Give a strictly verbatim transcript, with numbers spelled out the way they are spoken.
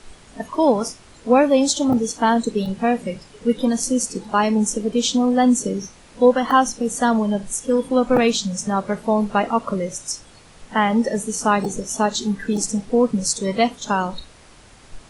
Of course, where the instrument is found to be imperfect, we can assist it by means of additional lenses, or perhaps by some of the skillful operations now performed by oculists, and as the sight is of such increased importance to a deaf child,